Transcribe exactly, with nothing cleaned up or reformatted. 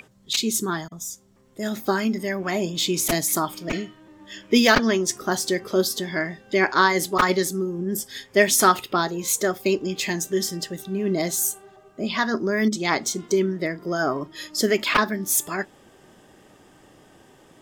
She smiles. They'll find their way, she says softly. The younglings cluster close to her, their eyes wide as moons, their soft bodies still faintly translucent with newness. They haven't learned yet to dim their glow, so the cavern sparkles.